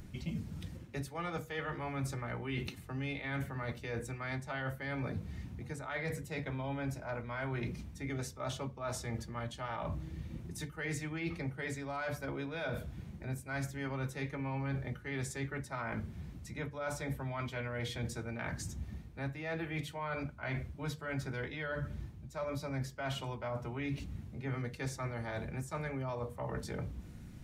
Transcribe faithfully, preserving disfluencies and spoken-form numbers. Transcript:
eighteen. It's one of the favorite moments of my week for me and for my kids and my entire family, because I get to take a moment out of my week to give a special blessing to my child. It's a crazy week and crazy lives that we live, and it's nice to be able to take a moment and create a sacred time to give blessing from one generation to the next. And at the end of each one, I whisper into their ear and tell them something special about the week and give them a kiss on their head, and it's something we all look forward to.